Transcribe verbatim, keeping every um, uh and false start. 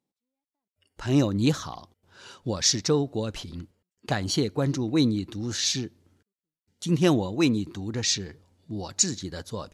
朋友你好，我是周国平，感谢关注为你读诗。今天我为你读的是我自己的作品。